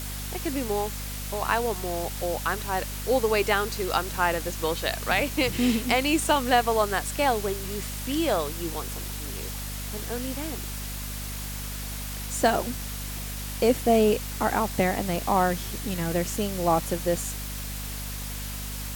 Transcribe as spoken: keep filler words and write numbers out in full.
there could be more, or I want more, or I'm tired, all the way down to I'm tired of this bullshit, right? Any some level on that scale, when you feel you want something new, then only then. So, if they are out there and they are, you know, they're seeing lots of this